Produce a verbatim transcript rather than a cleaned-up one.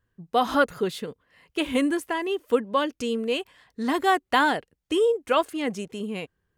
بہت خوش ہوں کہ ہندوستانی فٹ بال ٹیم نے لگاتار تین ٹرافیاں جیتی ہیں۔